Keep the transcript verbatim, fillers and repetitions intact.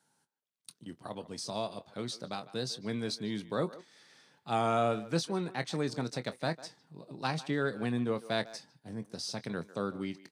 You probably saw a post about this when this news broke. Uh, this one actually is going to take effect. Last year, it went into effect, I think, the second or third week